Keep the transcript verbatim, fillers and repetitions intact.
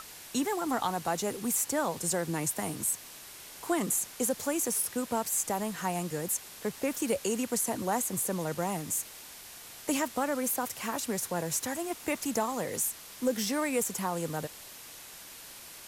Even when we're on a budget, we still deserve nice things. Quince is a place to scoop up stunning high-end goods for fifty to eighty percent less than similar brands. They have buttery soft cashmere sweaters starting at fifty dollars, luxurious Italian leather